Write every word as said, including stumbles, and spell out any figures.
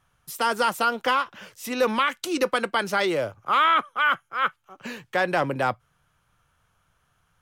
Ustazah sangka, sila maki depan-depan saya. Kan dah mendapat.